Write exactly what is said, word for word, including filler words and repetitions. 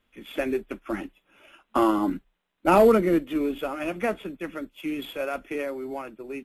send it to print. Um, now what I'm going to do is, um, and I've got some different cues set up here. We want to delete